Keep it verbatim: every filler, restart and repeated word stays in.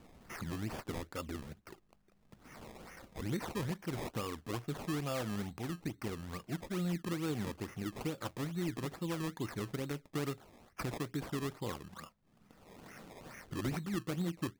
ministro kabinetu. Město Heckerstal profesionálním politikem učil nejprve na technice a později pracoval jako šéfredaktor časopisu Reforma. Když byl paměti